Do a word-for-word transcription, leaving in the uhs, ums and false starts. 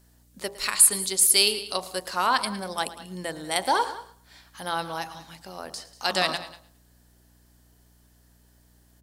the passenger seat of the car in the like in the leather, and I'm like, oh my God, I don't know.